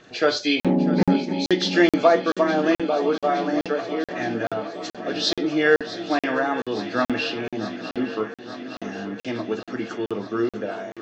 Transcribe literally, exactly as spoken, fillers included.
trusty, trusty six-string Viper violin by Wood Violins right here, and uh, I was just sitting here just playing around with a little drum machine and looper, and came up with a pretty cool little groove that I